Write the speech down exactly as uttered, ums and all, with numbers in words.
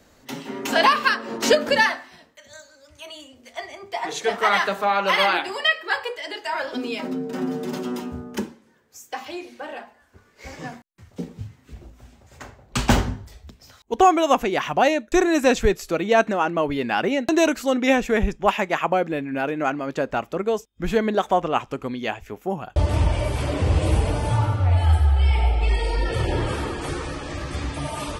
صراحه شكرا يعني انت اشكركم على التفاعل الرائع. انا بدونك ما كنت قدرت اعمل اغنيه مستحيل. برا برا. وطبعا بالاضافه يا حبايب كثير نزل شويه ستوريات نوعا ما ويا نارين بدهم يرقصون بيها شويه تضحك يا حبايب لانه نارين نوعا ما كانت تعرف ترقص بشويه من اللقطات اللي راح احط لكم اياها تشوفوها.